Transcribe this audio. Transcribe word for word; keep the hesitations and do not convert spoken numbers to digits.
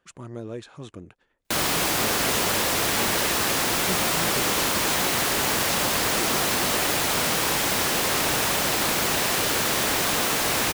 by my late husband.